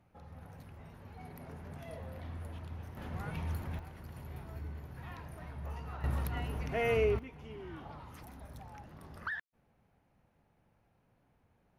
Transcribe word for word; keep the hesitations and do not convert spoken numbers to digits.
Hey, Mickey.